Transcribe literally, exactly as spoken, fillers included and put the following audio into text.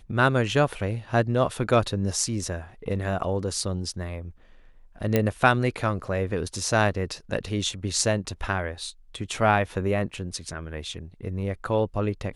Mama Joffre had not forgotten the Caesar in her older son's name, and in a family conclave it was decided that he should be sent to Paris to try for the entrance examination in the École Polytechnique.